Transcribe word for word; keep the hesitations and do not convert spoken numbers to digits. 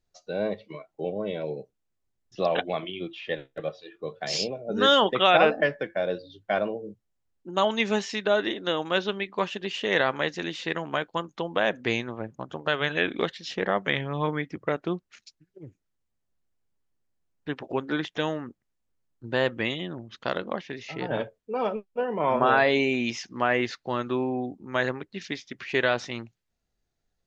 bastante maconha ou, sei lá, algum amigo que cheira bastante cocaína, às não, vezes tem cara, que estar alerta, cara. Às vezes o cara não... Na universidade não, meus amigos gostam de cheirar, mas eles cheiram mais quando estão bebendo, velho. Quando estão bebendo, eles gostam de cheirar bem, eu vou mentir pra tu. Tipo, quando eles estão bebendo, os caras gostam de Ah, cheirar. é. Não, é normal, né? Mas, mas quando, mas é muito difícil, tipo, cheirar assim.